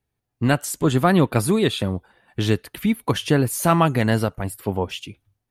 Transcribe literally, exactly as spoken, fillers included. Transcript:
Nadspodziewanie okazuje się, że tkwi w Kościele sama geneza państwowości